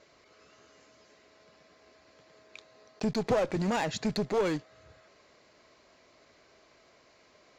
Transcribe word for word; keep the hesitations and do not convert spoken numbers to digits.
Ты тупой, понимаешь, ты тупой.